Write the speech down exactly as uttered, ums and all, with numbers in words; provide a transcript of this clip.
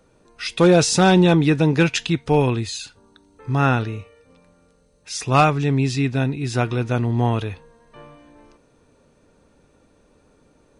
Što ja sanjam jedan grčki polis, mali, slavljem izidan i zagledan u more.